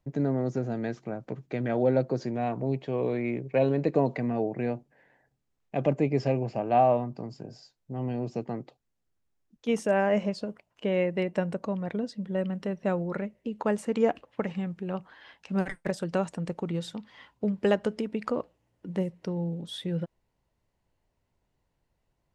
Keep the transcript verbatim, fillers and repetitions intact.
No me gusta esa mezcla porque mi abuela cocinaba mucho y realmente como que me aburrió. Aparte de que es algo salado, entonces no me gusta tanto. Quizá es eso, que de tanto comerlo simplemente te aburre. ¿Y cuál sería, por ejemplo, que me resulta bastante curioso, un plato típico de tu ciudad?